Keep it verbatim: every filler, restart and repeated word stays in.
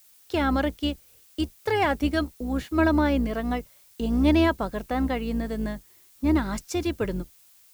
ക്യാമറയ്ക്ക് ഇത്രയധികം ഊഷ്മളമായ നിറങ്ങൾ എങ്ങനെയാ പകർത്താൻ കഴിയുന്നതെന്ന് ഞാൻ ആശ്ചര്യപ്പെടുന്നു.